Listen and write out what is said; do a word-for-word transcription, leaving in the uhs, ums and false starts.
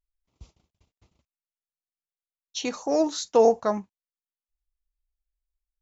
чехол с током